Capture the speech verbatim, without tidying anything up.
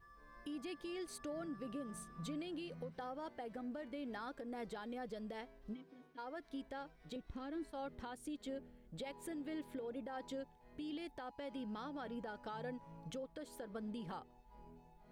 इजेकील stone Wiggins, जिनेंगी Ottawa पैगंबर दे नां कन्नै जानेआ जंदा ऐ, ने प्रस्तावत कीता जे ठारां सौ ठासी च जैक्सनविल फ्लोरिडा च पीले तापै दी महामारी दा कारण ज्योतश सरबंधी हा।